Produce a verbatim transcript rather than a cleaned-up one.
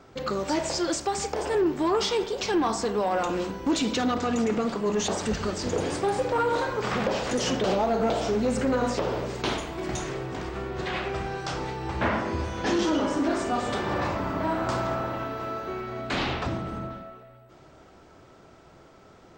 Բայց սպասի տեսնեմ որոշենք ինչ եմ ասելու Արամին։ Ոչինչ, ճանապարհին մի բան կորոշես ֆիրկացի։ Սպասի բարոյական։ Դե շուտ է, արագացրու, ես գնացի։ Շուշանոս, դե սպասում։